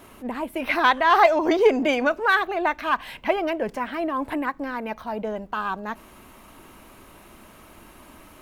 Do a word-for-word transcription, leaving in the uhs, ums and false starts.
ได้สิคะได้โอ้ยยินดีมากๆเลยล่ะค่ะถ้าอย่างนั้นเดี๋ยวจะให้น้องพนักงานเนี่ยคอยเดินตามนะ